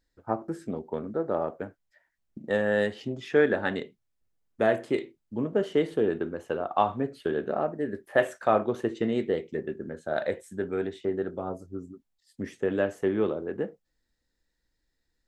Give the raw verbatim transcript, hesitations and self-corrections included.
Haklısın o konuda da abi. Eee, şimdi şöyle, hani, belki bunu da şey söyledi mesela, Ahmet söyledi. "Abi" dedi, "test kargo seçeneği de ekle." dedi mesela. Etsy'de böyle şeyleri bazı hızlı müşteriler seviyorlar dedi.